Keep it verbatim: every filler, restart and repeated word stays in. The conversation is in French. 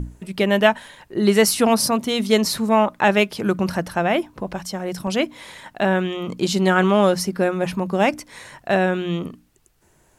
du Canada, les assurances santé viennent souvent avec le contrat de travail pour partir à l'étranger. Euh, et généralement, c'est quand même vachement correct. Euh,